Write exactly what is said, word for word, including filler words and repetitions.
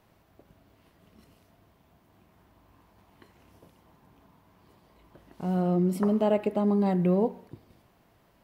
Um, sementara kita mengaduk,